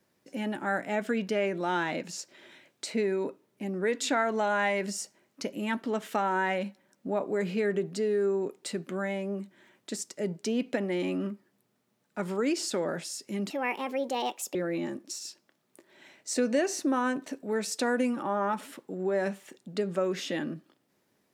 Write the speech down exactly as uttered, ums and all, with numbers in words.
in our everyday lives to enrich our lives, to amplify what we're here to do, to bring just a deepening of resource into our everyday experience. So this month, we're starting off with devotion.